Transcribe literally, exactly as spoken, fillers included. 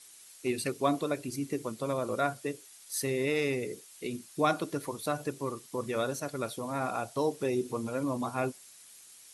que yo sé cuánto la quisiste, cuánto la valoraste, sé en cuánto te esforzaste por, por llevar esa relación a, a tope y ponerla en lo más alto.